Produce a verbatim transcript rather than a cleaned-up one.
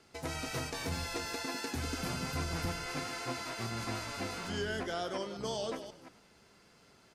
Llegaron los